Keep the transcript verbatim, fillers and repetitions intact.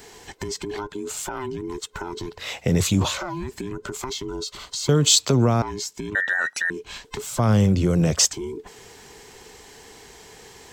This can help you find your next project. And if you hire theater professionals, search the Rise Theater directory to find your next team.